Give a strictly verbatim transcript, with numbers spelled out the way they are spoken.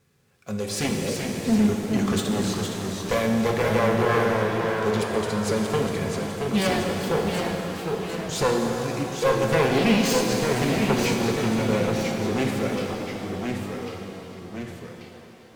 and they've seen it, mm-hmm. your customers, customers, then they get well, well, they're just posting the same thing again, same thing. Yeah. yeah. So, so at the very least, you probably should be looking at a refresh.